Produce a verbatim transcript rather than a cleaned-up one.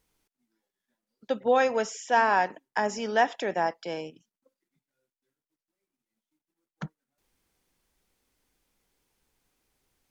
The boy was sad as he left her that day.